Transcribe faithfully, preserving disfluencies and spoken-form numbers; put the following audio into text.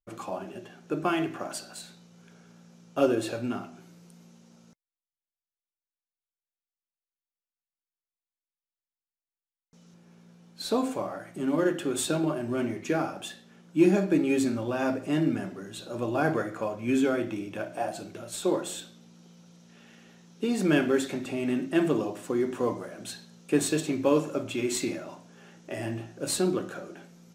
of calling it the binding process. Others have not. So far, in order to assemble and run your jobs, you have been using the lab end members of a library called user I D dot asm dot source. These members contain an envelope for your programs, consisting both of J C L and assembler code.